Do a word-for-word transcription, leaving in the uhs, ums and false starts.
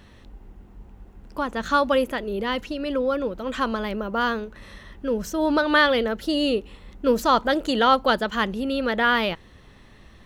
กว่าจะเข้าบริษัทนี้ได้พี่ไม่รู้ว่าหนูต้องทำอะไรมาบ้างหนูสู้มากๆเลยนะพี่หนูสอบตั้งกี่รอบกว่าจะผ่านที่นี่มาได้อะ